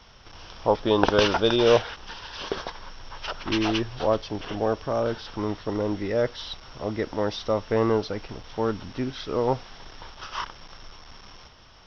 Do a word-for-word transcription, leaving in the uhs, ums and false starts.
Hope you enjoy the video. Be watching for more products coming from N V X. I'll get more stuff in as I can afford to do so.